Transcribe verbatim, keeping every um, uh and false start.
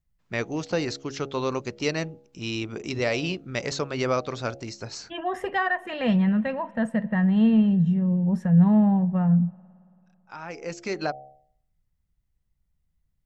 Me gusta y escucho todo lo que tienen y, y de ahí me- eso me lleva a otros artistas. Y música brasileña, ¿no te gusta sertanejo, bossa nova? Ay, es que la